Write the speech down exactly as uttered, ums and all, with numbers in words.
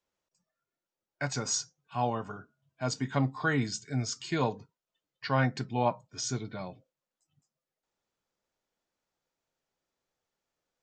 Etus, however, has become crazed and is killed trying to blow up the Citadel.